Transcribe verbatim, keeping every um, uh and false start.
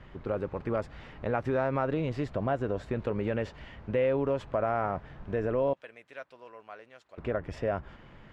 Culturas deportivas en la ciudad de Madrid, insisto, más de doscientos millones de euros para, desde luego, permitir a todos los maleños, cualquiera que sea